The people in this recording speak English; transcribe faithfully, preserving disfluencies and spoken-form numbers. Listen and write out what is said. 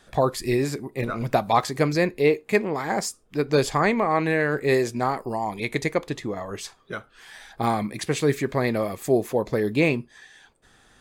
Parks is, and yeah. with that box it comes in, it can last, the, the time on there is not wrong. It could take up to two hours. Yeah. Um, especially if you're playing a full four-player game.